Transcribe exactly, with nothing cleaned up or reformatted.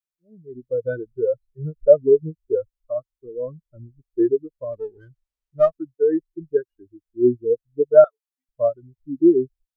Animated by that address, Anna Pavlovna's guest talked for a long time of the state of the fatherland, and offered various conjectures as to the result of the battle to be fought in a few days